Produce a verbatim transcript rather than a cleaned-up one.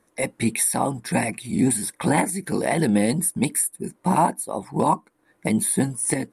"Epic Soundtrack" uses classical elements mixed with parts of rock and synthesizer.